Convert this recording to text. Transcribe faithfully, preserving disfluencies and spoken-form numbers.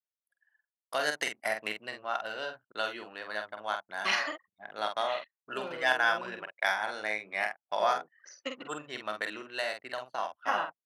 ก็จะติดแอกนิดหนึ่งว่า เออ เราอยู่โรงเรียนประจำจังหวัดนะ เราก็อืลูกพญานาคหมื่นเหม มือนกัน อะไรอย่างเงี้ย เพราะว่ารุ่นพิมพ์มันเป็นรุ่นแรกที่ต้องสอบเขเข้า า